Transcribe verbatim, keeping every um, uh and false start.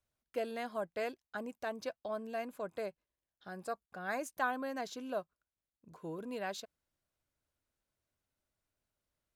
केल्लें हॉटेल आनी तांचे ऑनलायन फोटे हांचो कांयच ताळमेळ नाशिल्लो. घोर निराशा!